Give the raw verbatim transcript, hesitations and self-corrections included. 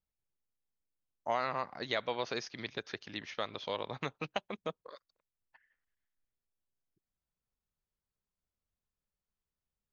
Aa, ya babası eski milletvekiliymiş, ben de sonradan.